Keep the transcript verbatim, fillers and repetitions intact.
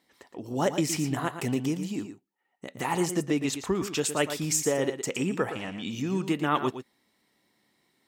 What is he not going to give you? That is the biggest proof. Just like he said to Abraham, you did not with